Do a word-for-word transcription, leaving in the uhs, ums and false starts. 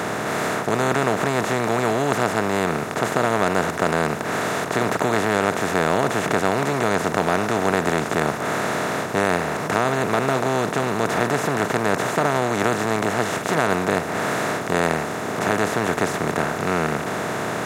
오늘은 오프닝의 주인공이 오오사사님, 첫사랑을 만나셨다는, 지금 듣고 계시면 연락주세요. 주식회사 홍진경에서 더 만두 보내드릴게요. 예, 다음에 만나고 좀 뭐 잘 됐으면 좋겠네요. 첫사랑하고 이루어지는 게 사실 쉽진 않은데, 예, 잘 됐으면 좋겠습니다. 음.